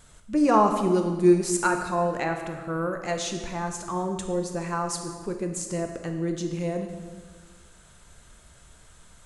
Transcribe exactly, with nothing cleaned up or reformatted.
"Be off, you little goose," I called after her as she passed on towards the house with quickened step and rigid head.